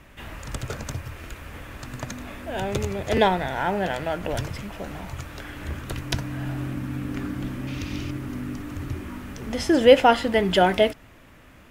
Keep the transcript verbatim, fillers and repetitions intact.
Um, no, no, I'm gonna not do anything for now. This is way faster than Jortex.